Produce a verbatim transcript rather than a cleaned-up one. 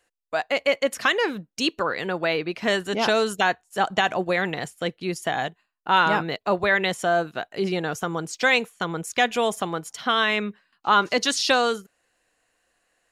but it, it's kind of deeper in a way because it yeah. shows that that awareness, like you said, um, yeah. awareness of, you know, someone's strength, someone's schedule, someone's time. Um, it just shows